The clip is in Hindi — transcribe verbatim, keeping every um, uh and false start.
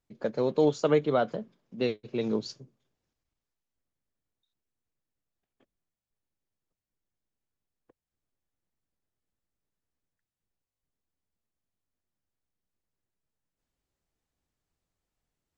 दिक्कत है, वो तो उस समय की बात है, देख लेंगे उससे।